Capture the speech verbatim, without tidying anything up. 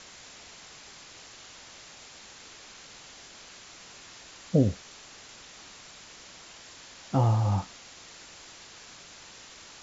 ええ。ああ。